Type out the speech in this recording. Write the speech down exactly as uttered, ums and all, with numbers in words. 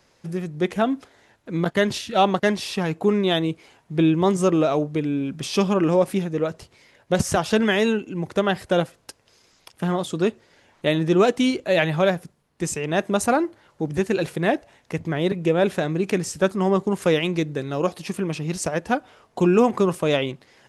ديفيد بيكهام ما كانش اه ما كانش هيكون يعني بالمنظر اللي- او بال... بالشهرة اللي هو فيها دلوقتي، بس عشان معايير المجتمع اختلفت. فاهم اقصد ايه؟ يعني دلوقتي يعني هقولها في التسعينات مثلا وبداية الألفينات كانت معايير الجمال في أمريكا للستات إن هم يكونوا رفيعين جدا. لو رحت تشوف المشاهير ساعتها كلهم كانوا رفيعين.